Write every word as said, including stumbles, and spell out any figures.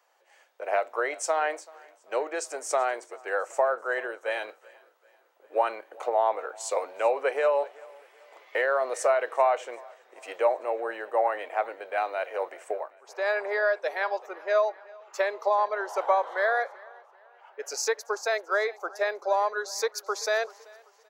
that have grade signs, no distance signs, but they are far greater than one kilometer. So know the hill, err on the side of caution if you don't know where you're going and haven't been down that hill before. We're standing here at the Hamilton Hill, ten kilometers above Merritt. It's a six percent grade for ten kilometers, six percent